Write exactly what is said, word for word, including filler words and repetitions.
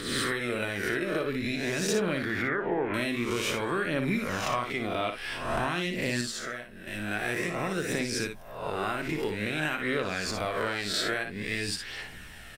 Radio nine thirty, W B E N, Tim Winger here, or Randy Bushover, and we are talking about Ryan and Stratton. And I think one of the things that a lot of people may not realize about Ryan Stratton is